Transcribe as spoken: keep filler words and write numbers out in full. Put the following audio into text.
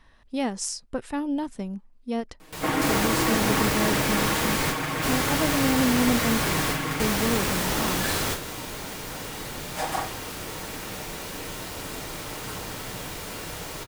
Yes, but found nothing, yet... Wherever the man and woman entered, they were in the house.